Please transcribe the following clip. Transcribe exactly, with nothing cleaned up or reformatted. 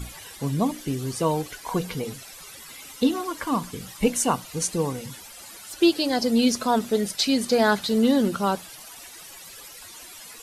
will not be resolved quickly. Emma McCarthy picks up the story. Speaking at a news conference Tuesday afternoon, Carter